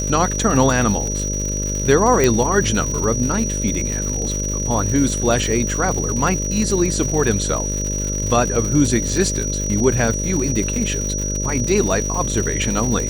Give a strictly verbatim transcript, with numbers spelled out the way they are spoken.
Nocturnal animals. There are a large number of night-feeding animals upon whose flesh a traveler might easily support himself, but of whose existence he would have few indications by daylight observation only.